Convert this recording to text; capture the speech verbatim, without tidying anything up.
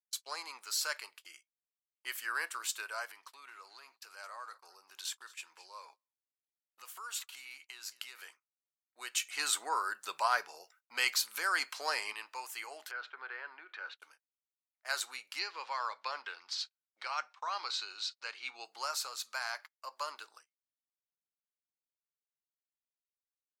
explaining the second key. If you're interested, I've included a link to that article in the description below. The first key is giving, which His Word, the Bible, makes very plain in both the Old Testament and New Testament. As we give of our abundance, God promises that He will bless us back abundantly.